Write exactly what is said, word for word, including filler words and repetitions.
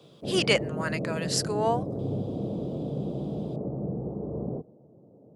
He didn't want to go to school.